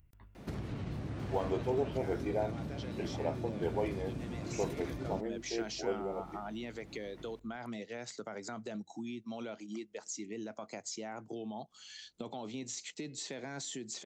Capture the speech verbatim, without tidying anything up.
Cuando todos se retiran, el corazón de Wayne sorpresivamente puis je, je suis en, en lien avec euh, d'autres maires mairesses, là, par exemple d'Amqui, de Mont-Laurier, de Berthierville, La Pocatière, Bromont. Donc, on vient discuter de différents, sur,